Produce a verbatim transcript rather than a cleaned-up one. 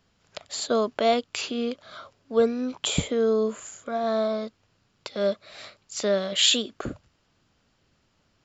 So Becky went to feed the sheep.